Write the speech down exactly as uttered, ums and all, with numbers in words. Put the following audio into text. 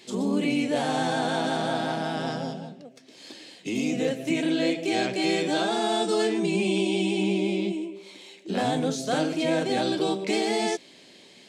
oscuridad y decirle que ha quedado en mí la nostalgia de algo que